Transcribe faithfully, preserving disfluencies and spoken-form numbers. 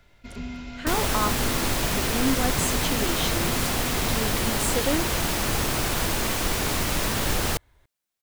How often and in what situations do you consider